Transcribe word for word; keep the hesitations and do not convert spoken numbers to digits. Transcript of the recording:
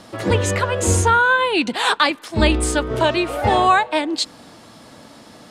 Please come inside. I've plates of putty four and...